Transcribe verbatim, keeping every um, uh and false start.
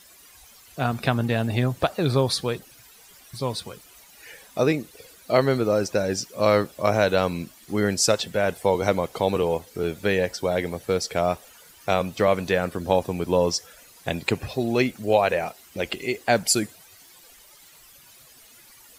um, coming down the hill. But it was all sweet. It was all sweet. I think I remember those days. I I had um we were in such a bad fog. I had my Commodore, the V X wagon, my first car, um, driving down from Hawthorn with Loz, and complete whiteout, like it, absolute